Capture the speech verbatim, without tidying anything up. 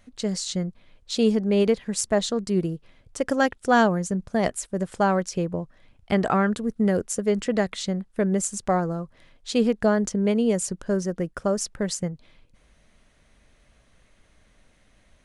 suggestion, she had made it her special duty to collect flowers and plants for the flower table, and armed with notes of introduction from Missus Barlow, she had gone to many a supposedly close person